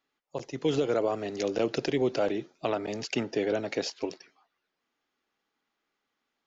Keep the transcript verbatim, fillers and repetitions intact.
El tipus de gravamen i el deute tributari, elements que integren aquesta última.